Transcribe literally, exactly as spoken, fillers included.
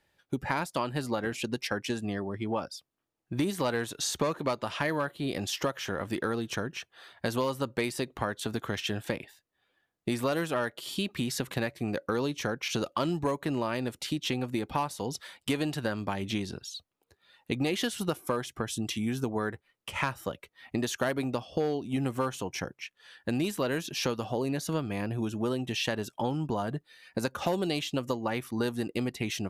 who passed on his letters to the churches near where he was. These letters spoke about the hierarchy and structure of the early church, as well as the basic parts of the Christian faith. These letters are a key piece of connecting the early church to the unbroken line of teaching of the apostles given to them by Jesus. Ignatius was the first person to use the word Catholic in describing the whole universal church, and these letters show the holiness of a man who was willing to shed his own blood as a culmination of the life lived in imitation of